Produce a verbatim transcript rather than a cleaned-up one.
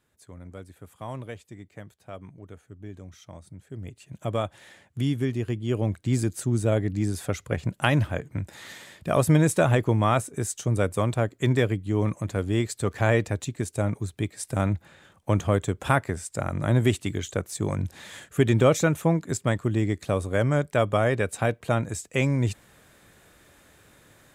weil sie für Frauenrechte gekämpft haben oder für Bildungschancen für Mädchen. Aber wie will die Regierung diese Zusage, dieses Versprechen einhalten? Der Außenminister Heiko Maas ist schon seit Sonntag in der Region unterwegs. Türkei, Tadschikistan, Usbekistan und heute Pakistan. Eine wichtige Station. Für den Deutschlandfunk ist mein Kollege Klaus Remme dabei. Der Zeitplan ist eng. Nicht